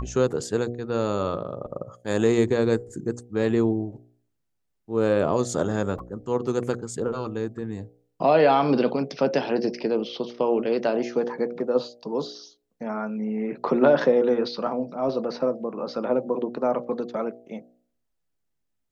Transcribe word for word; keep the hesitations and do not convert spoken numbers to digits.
في شوية أسئلة كده خيالية كده جت جت في بالي و... وعاوز أسألها لك. أنت برضه جات لك أسئلة ولا إيه الدنيا؟ اه يا عم، ده انا كنت فاتح ريدت كده بالصدفة ولقيت عليه شوية حاجات كده. أصل بص يعني كلها خيالية الصراحة. ممكن عاوز ابقى اسألك برضه اسألها لك برضه كده اعرف ردة فعلك ايه.